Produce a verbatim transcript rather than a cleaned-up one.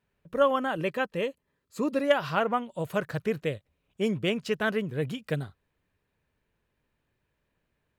ᱡᱚᱯᱲᱟᱣᱟᱱᱟᱜ ᱞᱮᱠᱟᱛᱮ ᱥᱩᱫ ᱨᱮᱭᱟᱜ ᱦᱟᱨ ᱵᱟᱝ ᱚᱯᱷᱟᱨ ᱠᱷᱟᱹᱛᱤᱨᱛᱮ ᱤᱧ ᱵᱮᱝᱠ ᱪᱮᱛᱟᱱ ᱨᱮᱧ ᱨᱟᱹᱜᱤᱜ ᱠᱟᱱᱟ ᱾